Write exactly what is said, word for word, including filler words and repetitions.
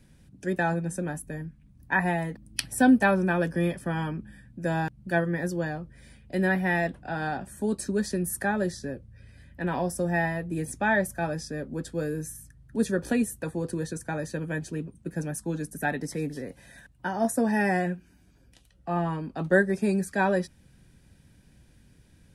three thousand dollars a semester. I had some thousand dollar grant from the government as well. And then I had a full tuition scholarship. And I also had the Inspire Scholarship, which was which replaced the full tuition scholarship eventually because my school just decided to change it. I also had um, a Burger King scholarship.